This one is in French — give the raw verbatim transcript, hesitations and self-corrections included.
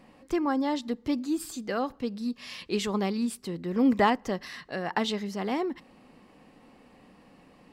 Témoignage de Peggy Sidor. Peggy est journaliste de longue date euh, à Jérusalem.